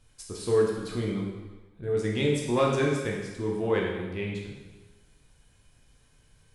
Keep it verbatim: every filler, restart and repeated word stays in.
the swords between them, and it was against Blood's instincts to avoid an engagement.